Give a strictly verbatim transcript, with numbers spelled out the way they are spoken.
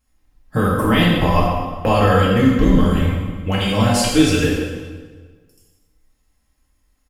Her grandpa bought her a new boomerang when he last visited.